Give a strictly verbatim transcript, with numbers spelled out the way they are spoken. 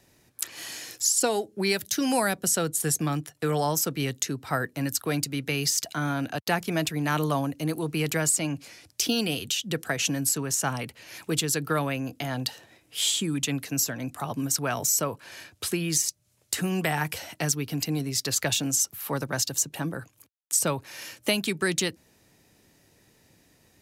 So we have two more episodes this month. It will also be a two-part, and it's going to be based on a documentary, Not Alone, and it will be addressing teenage depression and suicide, which is a growing and huge and concerning problem as well. So please tune back as we continue these discussions for the rest of September. So thank you, Bridget.